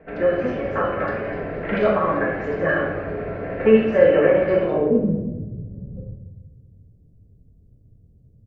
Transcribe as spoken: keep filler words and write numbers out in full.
No tickets upright. Put your armrests down. Please so you're anything more.